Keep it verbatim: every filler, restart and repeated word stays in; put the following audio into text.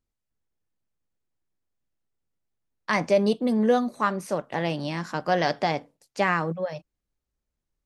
อาจจะนิดนึงเรื่องความสดอะไรอย่างเงี้ยค่ะก็แล้วแต่เจ้าด้วย